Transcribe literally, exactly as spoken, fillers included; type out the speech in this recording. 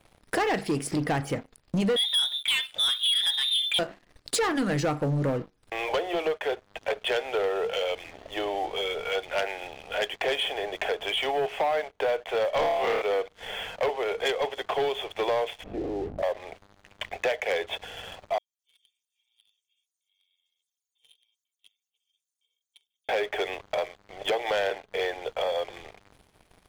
Care ar fi explicația? Nivelul... Ce anume joacă un rol? When you look at, at gender um, you, uh, and, and education indicators, you will find that uh, over, the, over, over the course of the last few um, decades, uh, taken um, young men in um,